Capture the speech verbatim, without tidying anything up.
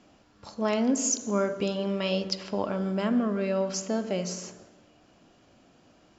Plans were being made for a memorial service.